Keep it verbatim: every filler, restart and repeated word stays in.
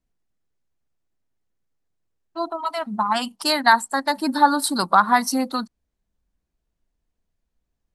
তো তোমাদের বাইকের রাস্তাটা কি ভালো ছিল, পাহাড় যেহেতু?